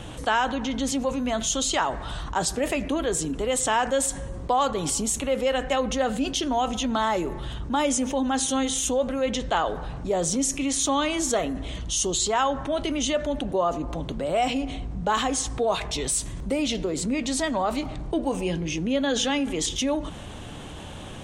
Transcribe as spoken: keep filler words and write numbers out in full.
Estado de Desenvolvimento Social. As prefeituras interessadas podem se inscrever até o dia vinte e nove de maio. Mais informações sobre o edital e as inscrições em social ponto m g ponto gov ponto b r barra esportes. Desde dois mil e dezenove, o governo de Minas já investiu